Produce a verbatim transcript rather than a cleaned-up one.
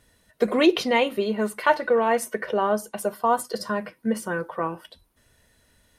The Greek Navy has categorized the class as a fast attack missile craft.